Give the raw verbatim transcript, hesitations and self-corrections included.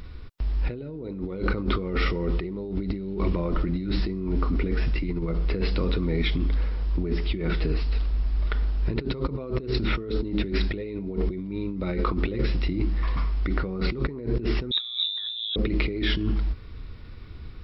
Hello and welcome to our short demo video about reducing the complexity in web test automation with QFTest. And to talk about this, we first need to explain what we mean by complexity, because looking at this simple application